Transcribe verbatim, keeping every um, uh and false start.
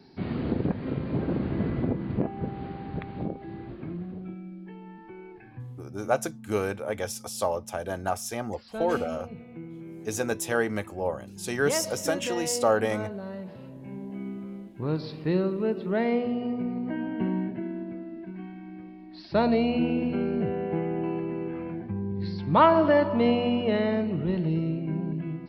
That's a good, I guess, a solid tight end. Now, Sam Laporta is in the Terry McLaurin. So you're Yesterday, essentially starting... was filled with rain, sunny, you smiled at me and really